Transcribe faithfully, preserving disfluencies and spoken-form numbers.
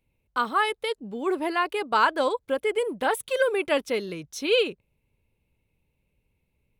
अहाँ एतेक बूढ़ भेला के बादो प्रतिदिन दश किलोमीटर चलि लैत छी?